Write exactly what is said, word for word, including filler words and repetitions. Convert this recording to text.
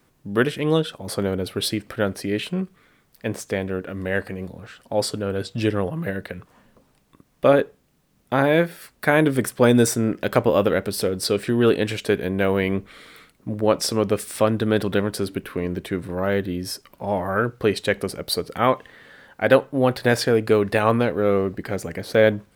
British English, also known as received pronunciation, and Standard American English, also known as General American. But I've kind of explained this in a couple other episodes, so if you're really interested in knowing what some of the fundamental differences between the two varieties are, please check those episodes out. I don't want to necessarily go down that road because, like I said,